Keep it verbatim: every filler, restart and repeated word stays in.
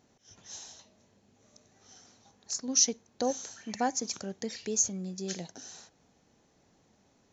слушать топ двадцать крутых песен недели